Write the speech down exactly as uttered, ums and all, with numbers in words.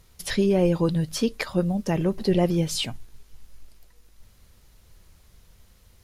L'industrie aéronautique remonte à l'aube de l'aviation.